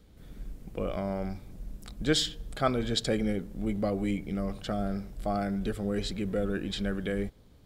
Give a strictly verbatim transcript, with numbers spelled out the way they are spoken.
But um, just kind of just taking it week by week, you know, trying to find different ways to get better each and every day.